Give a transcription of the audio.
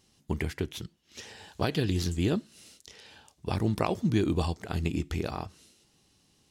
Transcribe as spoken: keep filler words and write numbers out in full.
unterstützen. Weiter lesen wir: Warum brauchen wir überhaupt eine E P A?